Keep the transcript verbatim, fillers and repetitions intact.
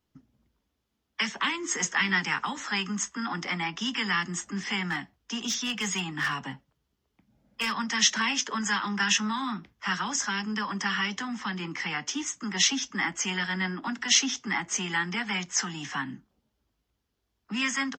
F eins ist einer der aufregendsten und energiegeladensten Filme, die ich je gesehen habe. Er unterstreicht unser Engagement, herausragende Unterhaltung von den kreativsten Geschichtenerzählerinnen und Geschichtenerzählern der Welt zu liefern. Wir sind